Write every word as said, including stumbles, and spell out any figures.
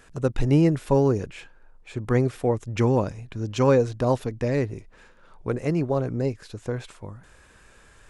that the Penean foliage should bring forth joy to the joyous Delphic deity when any one it makes to thirst for.